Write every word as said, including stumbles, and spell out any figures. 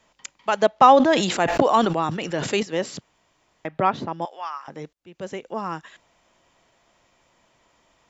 but the powder if I put on !wah! make the face very s~ I blush some more !wah! the people say !wah!